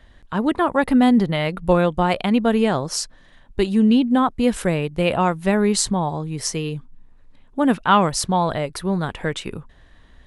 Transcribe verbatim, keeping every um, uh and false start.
I would not recommend an egg boiled by anybody else, but you need not be afraid. They are very small, you see. One of our small eggs will not hurt you.